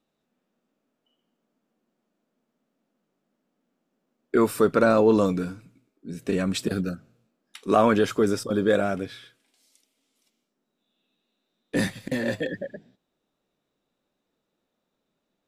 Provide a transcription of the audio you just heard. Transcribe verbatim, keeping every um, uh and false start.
Eu fui pra Holanda, visitei Amsterdã, lá onde as coisas são liberadas.